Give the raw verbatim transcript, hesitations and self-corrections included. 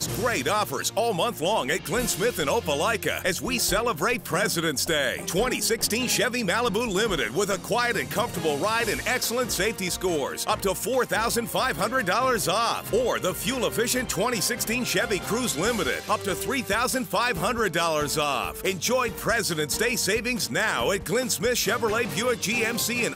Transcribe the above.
Great offers all month long at Glenn Smith and Opelika as we celebrate President's Day. twenty sixteen Chevy Malibu Limited with a quiet and comfortable ride and excellent safety scores. Up to four thousand five hundred dollars off. Or the fuel-efficient twenty sixteen Chevy Cruze Limited. Up to three thousand five hundred dollars off. Enjoy President's Day savings now at Glenn Smith Chevrolet Buick G M C and